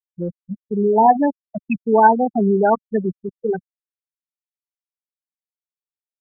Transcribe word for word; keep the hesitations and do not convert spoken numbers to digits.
situades en llocs de difícil accés.